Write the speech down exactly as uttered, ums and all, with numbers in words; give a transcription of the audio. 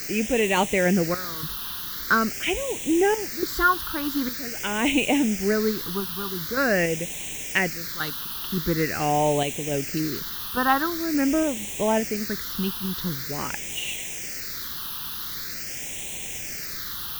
you put it out there in the world. Um, I don't know. This sounds crazy because I am really, was really good at just like keeping it all like low key. But I don't remember a lot of things like sneaking to watch.